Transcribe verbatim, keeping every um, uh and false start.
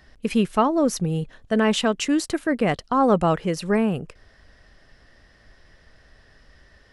If he follows me, then I shall choose to forget all about his rank.